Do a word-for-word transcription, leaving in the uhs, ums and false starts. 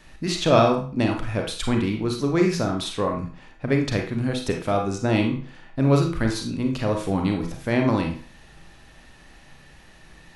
This child, now perhaps twenty, was Louise Armstrong, having taken her stepfather's name, and was at present in California with the family.